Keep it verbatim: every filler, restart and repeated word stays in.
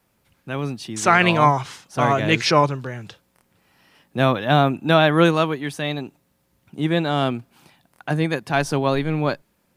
That wasn't cheesy. Signing at all. off. Sorry, uh, Nick Schaltenbrand. No, um, no, I really love what you're saying, and even um, I think that ties so well. Even what